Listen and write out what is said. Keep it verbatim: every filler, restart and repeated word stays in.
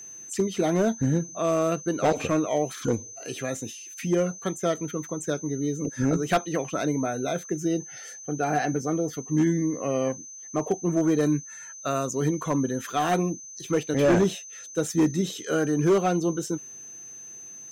ziemlich lange. Mhm. Äh, bin Danke. auch schon auf, ich weiß nicht, vier Konzerten, fünf Konzerten gewesen. Mhm. Also ich habe dich auch schon einige Mal live gesehen. Von daher ein besonderes Vergnügen. Äh, mal gucken, wo wir denn äh, so hinkommen mit den Fragen. Ich möchte natürlich, ja. dass wir dich äh, den Hörern so ein bisschen